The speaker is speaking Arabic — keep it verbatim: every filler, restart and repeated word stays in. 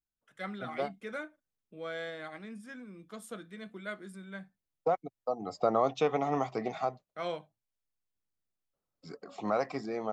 كامله طب ده، عيد كده، وهننزل نكسر الدنيا كلها باذن الله. استنى استنى استنى، وانت شايف ان احنا محتاجين حد اه. في مراكز ايه